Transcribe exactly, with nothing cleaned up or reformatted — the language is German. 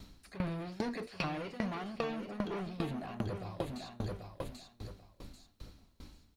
Gemüse, Getreide, Mandeln und Oliven angebaut.